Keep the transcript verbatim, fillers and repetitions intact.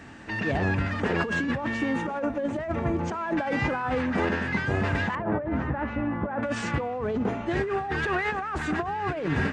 Yeah, because she watches Rovers every time they play. And when Smashing Grabber scoring, then you ought to hear us roaring.